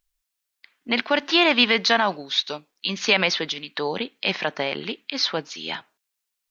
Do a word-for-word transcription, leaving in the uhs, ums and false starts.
Nel quartiere vive Gian Augusto, insieme ai suoi genitori e fratelli e sua zia.